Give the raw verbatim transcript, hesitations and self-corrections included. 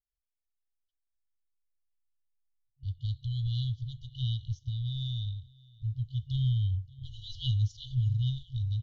Acá todavía, fíjate que, que estaba un poquito, bueno, más bien estaba aburrido, ¿verdad?